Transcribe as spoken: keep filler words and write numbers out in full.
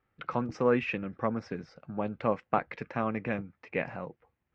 consolation and promises and went off back to town again to get help.